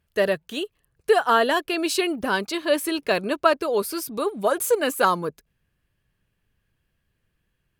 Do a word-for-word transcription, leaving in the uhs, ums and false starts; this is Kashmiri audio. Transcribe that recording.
ترقی تہٕ اعلی کمیشن ڈھانچہٕ حٲصل کرنہٕ پتہٕ اوسُس بہٕ وولسنس آمت۔